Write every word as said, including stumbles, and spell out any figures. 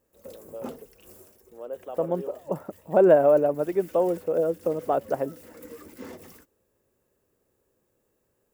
طب ما انت ولا ولا ما تيجي نطول شويه اصلا ونطلع الساحل.